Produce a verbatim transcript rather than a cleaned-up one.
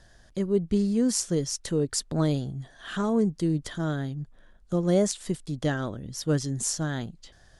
It would be useless to explain how in due time the last fifty dollars was in sight.